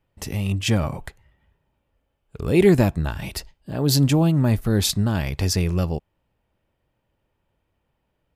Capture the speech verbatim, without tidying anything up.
a joke. Later that night, I was enjoying my first night as a level